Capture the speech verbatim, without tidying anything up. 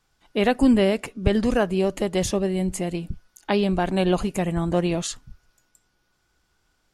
Erakundeek beldurra diote desobedientziari, haien barne logikaren ondorioz.